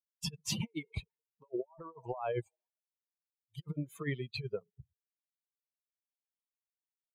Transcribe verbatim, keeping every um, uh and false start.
to take the water of life given freely to them.